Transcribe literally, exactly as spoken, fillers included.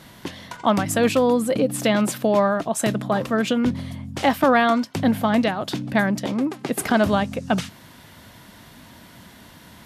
On my socials, it stands for, I'll say the polite version, F around and find out parenting. It's kind of like a